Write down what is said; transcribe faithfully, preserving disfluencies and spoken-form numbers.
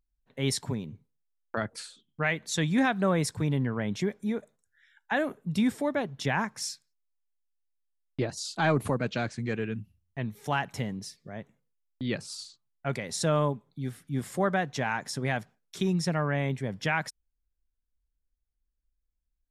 ace queen. Correct. Right. So you have no ace queen in your range. You you I don't do you four bet jacks? Yes, I would four bet jacks and get it in. And flat tens, right? Yes. Okay, so you've you four bet jacks. So we have kings in our range. We have jacks.